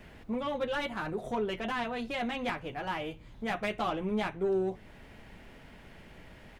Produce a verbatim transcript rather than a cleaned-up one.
มึงก็ลองไปไล่ถามทุกคนเลยก็ได้ว่าเฮียแม่งอยากเห็นอะไรอยากไปต่อหรือมึงอยากดู